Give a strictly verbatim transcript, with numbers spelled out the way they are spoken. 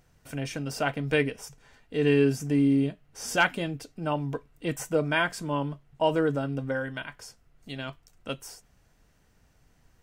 definition, the second biggest. It is the second number. It's the maximum other than the very max. You know, that's